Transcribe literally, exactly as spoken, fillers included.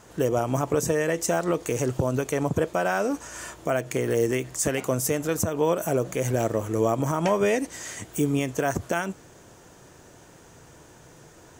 Le vamos a proceder a echar lo que es el fondo que hemos preparado para que le de, se le concentre el sabor a lo que es el arroz. Lo vamos a mover y mientras tanto